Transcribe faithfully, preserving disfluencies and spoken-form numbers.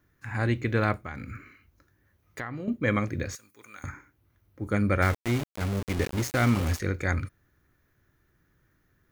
Hari kedelapan. Kamu memang tidak sempurna. Bukan berarti kamu tidak bisa menghasilkan.